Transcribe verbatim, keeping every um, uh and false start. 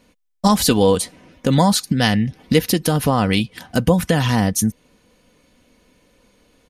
Afterward, the masked men lifted Daivari above their heads and